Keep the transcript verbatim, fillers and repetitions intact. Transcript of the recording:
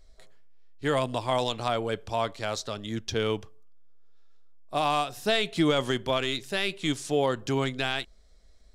here on the Harland Highway Podcast on YouTube. Uh, thank you, everybody. Thank you for doing that.